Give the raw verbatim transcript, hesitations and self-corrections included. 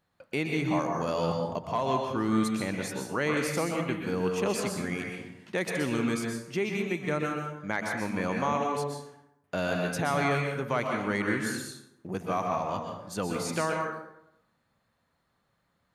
Indy Hartwell, Apollo Crews, Candice LeRae, Sonya Deville, Chelsea Green, Dexter Loomis, J D McDonough, Maximum Male Models, uh, Natalia, the Viking Raiders with Valhalla, Zoe Stark,